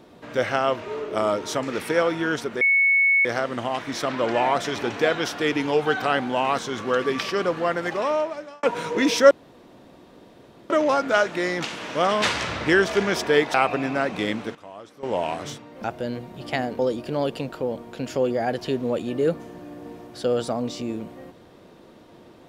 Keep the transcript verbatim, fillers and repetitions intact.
To have uh, some of the failures that they have in hockey, some of the losses, the devastating overtime losses where they should have won and they go, oh my God, we should have won that game. Well, here's the mistakes happened in that game to cause the loss. Happen. You can't, well, you can only control, control your attitude and what you do. So as long as you